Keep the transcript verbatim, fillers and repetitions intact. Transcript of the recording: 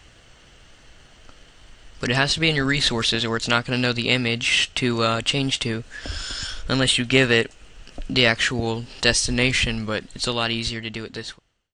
But it has to be in your resources, or it's not going to know the image to uh, change to, unless you give it the actual destination, but it's a lot easier to do it this way.